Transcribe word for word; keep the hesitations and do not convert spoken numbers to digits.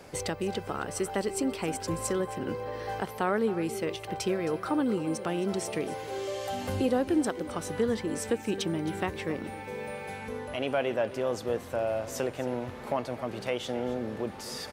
The S W device is that it's encased in silicon, a thoroughly researched material commonly used by industry. It opens up the possibilities for future manufacturing. Anybody that deals with uh, silicon quantum computation would